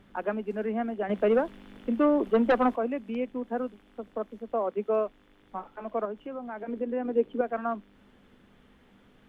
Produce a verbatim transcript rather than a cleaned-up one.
आगामी दिन में आम जापर किंतु जमी आप कहले बीए टू ठार प्रतिशत अधिक संक्रामक रही आगामी दिन में आम देखा कारण